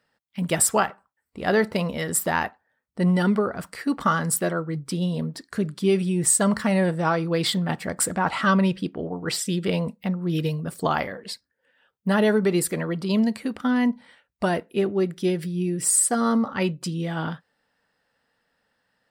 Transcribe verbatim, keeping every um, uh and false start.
And guess what? The other thing is that the number of coupons that are redeemed could give you some kind of evaluation metrics about how many people were receiving and reading the flyers. Not everybody's going to redeem the coupon, but it would give you some idea